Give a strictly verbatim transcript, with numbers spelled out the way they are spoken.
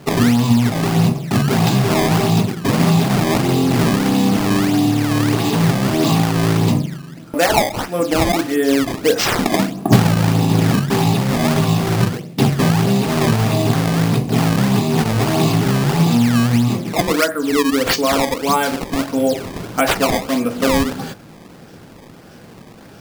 That slow down is this. On the record, we didn't do a slide, but live it's pretty cool. I start from the third.